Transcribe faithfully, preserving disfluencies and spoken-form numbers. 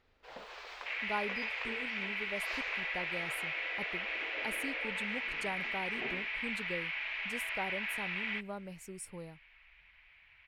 Guided tour ਨੂੰ ਵਿਵਸਥਿਤ ਕੀਤਾ ਗਿਆ ਸੀ, ਅਤੇ ਅਸੀਂ ਕੁੱਝ ਮੁੱਖ ਜਾਣਕਾਰੀ ਤੋਂ ਖੁੰਝ ਗਏ ਜਿਸ ਕਾਰਨ ਸਾਨੂੰ ਨੀਵਾਂ ਮਹਿਸੂਸ ਹੋਇਆ।